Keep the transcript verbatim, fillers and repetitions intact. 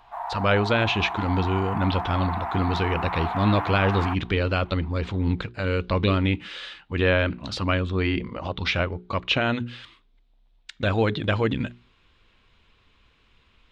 szabályozás, és különböző nemzetállamoknak különböző érdekeik vannak. Lásd az ír példát, amit majd fogunk taglalni, ugye a szabályozói hatóságok kapcsán, de hogy, de hogy